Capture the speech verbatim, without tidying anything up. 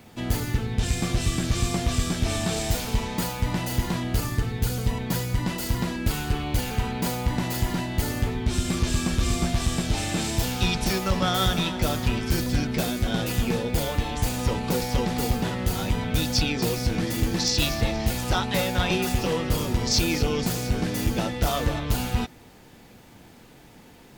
いつの間にか傷つかないようにそこそこな毎日を過ごして冴えないその後ろ姿は